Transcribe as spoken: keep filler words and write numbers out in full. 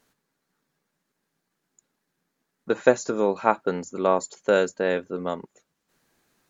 The festival happens the last Thursday of the month.